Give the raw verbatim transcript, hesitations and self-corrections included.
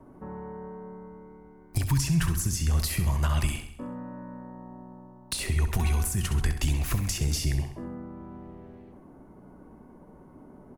你不清楚自己要去往哪里，却又不由自主地顶风前行。